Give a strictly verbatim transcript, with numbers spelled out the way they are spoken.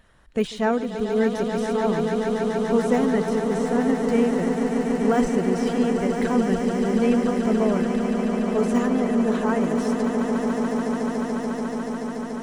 They shouted the words of the psalm, Hosanna to the Son of David, blessed is he that cometh in the name of the Lord, Hosanna in the highest.